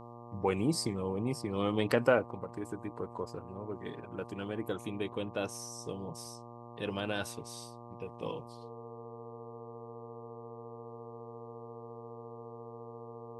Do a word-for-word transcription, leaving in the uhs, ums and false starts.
Buenísimo, buenísimo. Me, me encanta compartir este tipo de cosas, ¿no? Porque Latinoamérica, al fin de cuentas, somos hermanazos entre todos.